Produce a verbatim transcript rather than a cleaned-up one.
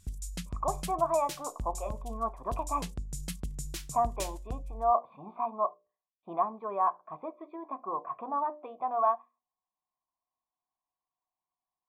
少しでも早く保険金を届けたい。さんてんいちいち の震災後、避難所や仮設住宅を駆け回っていたのは